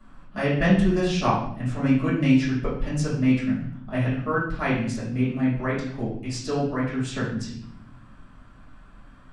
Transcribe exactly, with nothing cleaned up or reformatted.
I had been to this shop, and from a good-natured but pensive matron I had heard tidings that made my bright hope a still brighter certainty.